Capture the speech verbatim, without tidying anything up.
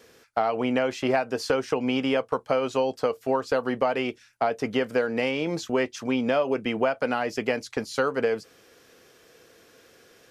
Uh, we know she had the social media proposal to force everybody uh, to give their names, which we know would be weaponized against conservatives.